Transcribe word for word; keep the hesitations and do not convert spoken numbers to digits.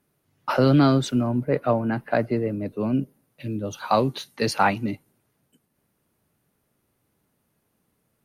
Ha donado su nombre a una calle de Meudon en los Hauts-de-Seine.